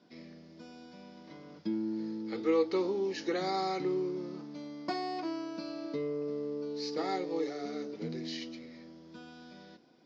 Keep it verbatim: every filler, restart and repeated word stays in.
A bylo to už k ránu, stál voják na dešti.